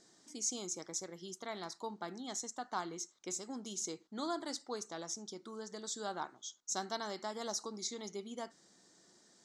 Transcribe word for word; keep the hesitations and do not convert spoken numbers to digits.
eficiencia que se registra en las compañías estatales que, según dice, no dan respuesta a las inquietudes de los ciudadanos. Santana detalla las condiciones de vida